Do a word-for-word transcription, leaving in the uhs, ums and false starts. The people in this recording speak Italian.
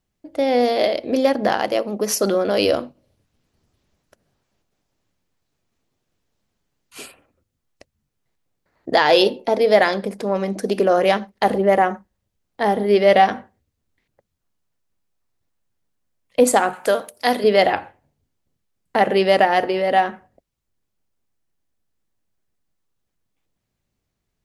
Veramente miliardaria con questo dono io. Dai, arriverà anche il tuo momento di gloria. Arriverà, arriverà. Esatto, arriverà, arriverà, arriverà.